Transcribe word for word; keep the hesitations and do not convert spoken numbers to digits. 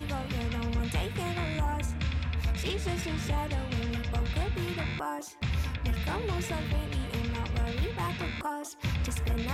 broken, no one taking a loss. She said she said that we both could be the boss. Make the most of it, and not worry about the cost. Just spend